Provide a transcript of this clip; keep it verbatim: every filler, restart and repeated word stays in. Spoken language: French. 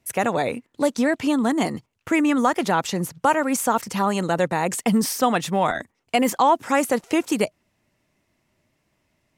getaway, like European linen, premium luggage options, buttery soft Italian leather bags, and so much more. And is all priced at fifty to